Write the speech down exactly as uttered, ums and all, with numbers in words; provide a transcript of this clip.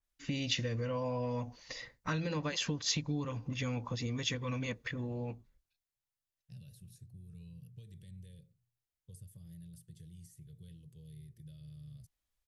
difficile, però almeno vai sul sicuro, diciamo così. Invece economia è più... Eh, vai sul sicuro, poi dipende cosa fai nella specialistica, quello poi ti dà